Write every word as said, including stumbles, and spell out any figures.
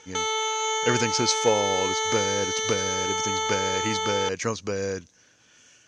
and everything says fall. It's bad. It's bad. Everything's bad. He's bad. Trump's bad.